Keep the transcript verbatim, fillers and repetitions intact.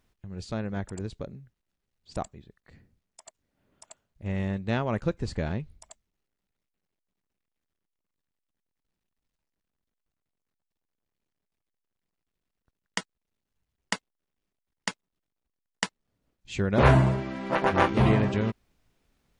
I'm going to assign a macro to this button. Stop music. And now when I click this guy, sure enough, Indiana Jones.